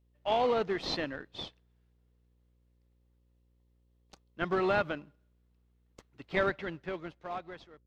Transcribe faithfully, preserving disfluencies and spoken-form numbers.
all other sinners. Number eleven, the character in Pilgrim's Progress are